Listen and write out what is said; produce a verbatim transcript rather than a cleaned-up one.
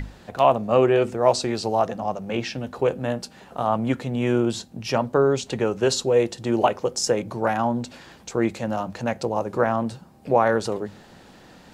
Like automotive, they're also used a lot in automation equipment. Um, you can use jumpers to go this way to do, like, let's say ground, to where you can um, connect a lot of ground wires over.